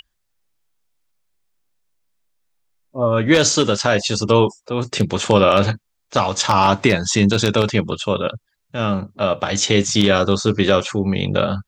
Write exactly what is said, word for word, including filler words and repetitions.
呃，粤式的菜其实都都挺不错的，而且早茶、点心这些都挺不错的，像呃白切鸡啊，都是比较出名的。